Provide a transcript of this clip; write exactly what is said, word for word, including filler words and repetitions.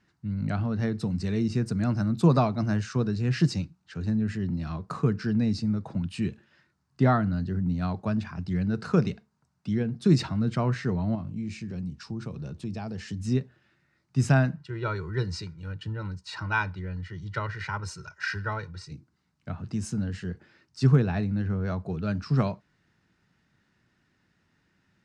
嗯，然后他又总结了一些怎么样才能做到刚才说的这些事情。首先就是你要克制内心的恐惧，第二呢就是你要观察敌人的特点，敌人最强的招式往往预示着你出手的最佳的时机。第三就是要有韧性，因为真正的强大的敌人是一招是杀不死的，十招也不行。然后第四呢是机会来临的时候要果断出手。